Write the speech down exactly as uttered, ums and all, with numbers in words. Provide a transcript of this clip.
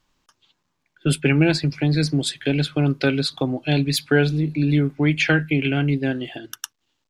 Sus primeras influencias musicales fueron tales como Elvis Presley, Little Richard y Lonnie Donegan.